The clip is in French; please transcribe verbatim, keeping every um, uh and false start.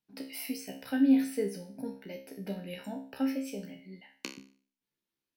fut sa première saison complète dans les rangs professionnels.